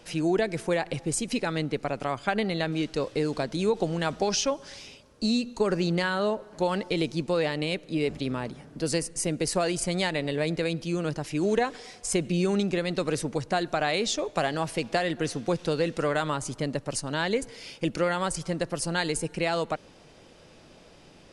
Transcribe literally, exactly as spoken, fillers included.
figura que fuera específicamente para trabajar en el ámbito educativo como un apoyo y coordinado con el equipo de ANEP y de primaria. Entonces se empezó a diseñar en el veinte veintiuno esta figura, se pidió un incremento presupuestal para ello, para no afectar el presupuesto del programa de asistentes personales. El programa de asistentes personales es creado para